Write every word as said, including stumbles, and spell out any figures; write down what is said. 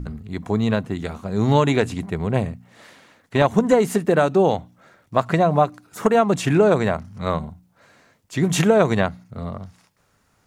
이게 본인한테 이게 약간 응어리가 지기 때문에 그냥 혼자 있을 때라도 막 그냥 막 소리 한번 질러요 그냥. 어. 지금 질러요 그냥. 어.